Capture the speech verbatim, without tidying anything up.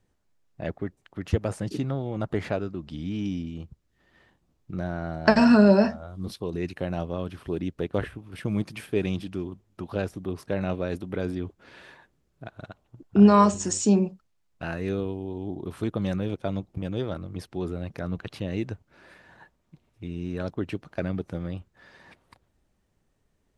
É, eu cur- curtia bastante ir no, na Peixada do Gui, na, Aham. na- nos rolês de carnaval de Floripa, aí que eu acho, acho muito diferente do, do resto dos carnavais do Brasil. Ah, Aí Nossa, eu, sim. aí eu, eu fui com a minha noiva, que ela não, minha noiva, não, minha esposa, né, que ela nunca tinha ido, e ela curtiu pra caramba também.